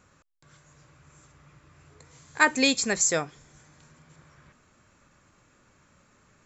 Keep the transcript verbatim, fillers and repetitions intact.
отлично все